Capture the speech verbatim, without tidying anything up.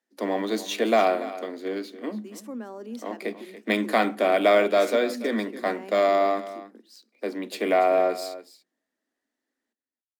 Tomamos es chelada, entonces, mm, ok, me encanta, la verdad, ¿sabes qué? Me encanta las micheladas